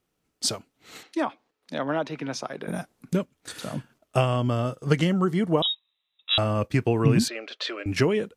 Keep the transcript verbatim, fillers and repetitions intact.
So, yeah. Yeah, we're not taking a side in it. Nope. So, um, uh, the game reviewed well. Uh, people really mm-hmm. seemed to enjoy it.